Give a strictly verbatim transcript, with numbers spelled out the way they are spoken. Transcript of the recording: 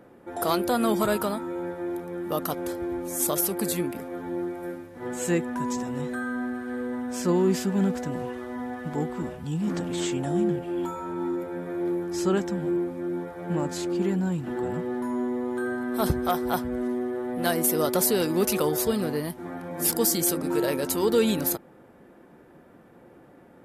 簡単なお祓いかな。わかった。早速準備を。せっかちだね。そう急がなくても僕は逃げたりしないのに。それとも待ちきれないのかな。はっはっは。何せ私は動きが遅いのでね、少し急ぐぐらいがちょうどいいのさ。